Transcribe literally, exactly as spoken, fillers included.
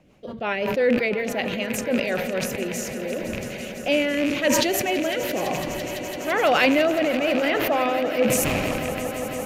by third graders at Hanscom Air Force Base School and has just made landfall. Carl, I know when it made landfall, it's